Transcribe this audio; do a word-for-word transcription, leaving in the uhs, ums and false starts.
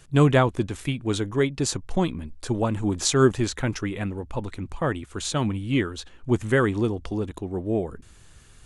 No doubt the defeat was a great disappointment to one who had served his country and the Republican Party for so many years with very little political reward.